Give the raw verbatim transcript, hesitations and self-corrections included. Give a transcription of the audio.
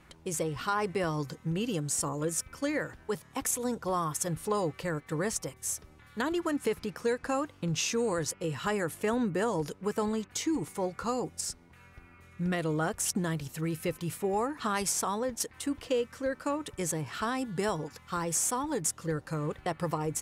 is a high-build, medium solids clear with excellent gloss and flow characteristics. ninety-one fifty Clear Coat ensures a higher film build with only two full coats. Metalux ninety-three fifty-four High Solids two K Clear Coat is a high-build, high solids clear coat that provides